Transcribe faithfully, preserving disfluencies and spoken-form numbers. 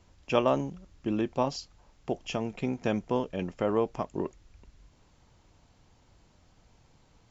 Jalan Belibas Po Chiak Keng Temple and Farrer Park Road